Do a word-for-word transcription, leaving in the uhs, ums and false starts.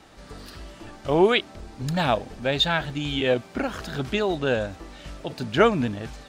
Hoi, nou, wij zagen die uh, prachtige beelden op de drone net.